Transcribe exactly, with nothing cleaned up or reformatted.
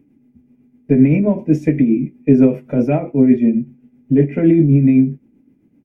The name of the city is of Kazakh origin, literally meaning